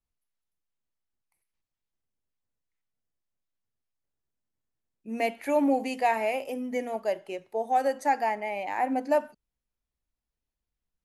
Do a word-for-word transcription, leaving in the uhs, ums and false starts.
Metro movie का है इन दिनों करके, बहुत अच्छा गाना है यार, मतलब।